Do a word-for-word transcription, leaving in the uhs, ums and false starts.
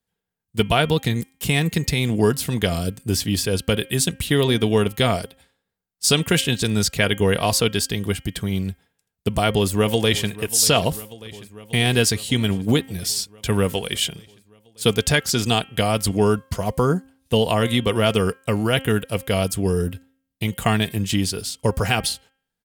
The Bible can, can contain words from God, this view says, but it isn't purely the Word of God. Some Christians in this category also distinguish between the Bible as revelation itself and as a human witness to revelation. So the text is not God's Word proper, they'll argue, but rather a record of God's Word incarnate in Jesus, or perhaps